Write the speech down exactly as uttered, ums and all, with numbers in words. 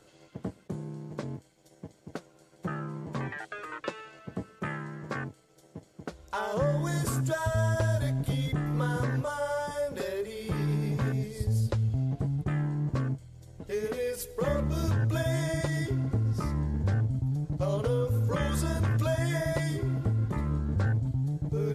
I always try to keep my mind at ease in its proper place on a frozen plate, but